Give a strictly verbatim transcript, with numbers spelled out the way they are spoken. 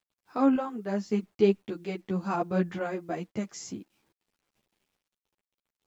How long does it take to get to Harbour Drive by taxi?